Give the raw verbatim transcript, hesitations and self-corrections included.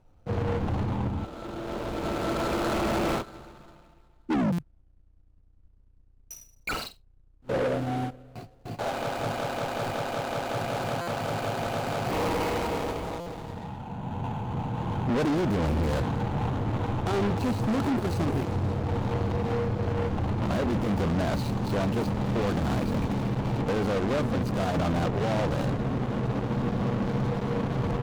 What are you doing here? I'm just looking for something. Everything's a mess, so I'm just organizing. There's a reference guide on that wall there.